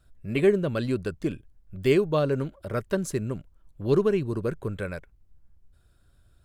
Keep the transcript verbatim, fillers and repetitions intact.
நிகழ்ந்த மல்யுத்தத்தில் தேவ்பாலனும் ரத்தன் சென்னும் ஒருவரை ஒருவர் கொன்றனர்.